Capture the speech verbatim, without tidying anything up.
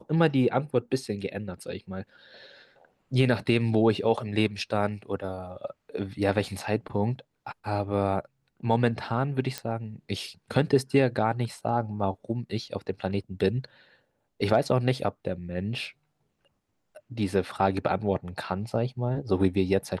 immer die Antwort bisschen geändert, sage ich mal. Je nachdem, wo ich auch im Leben stand oder äh, ja, welchen Zeitpunkt. Aber momentan würde ich sagen, ich könnte es dir gar nicht sagen, warum ich auf dem Planeten bin. Ich weiß auch nicht, ob der Mensch diese Frage beantworten kann, sag ich mal, so wie wir jetzt halt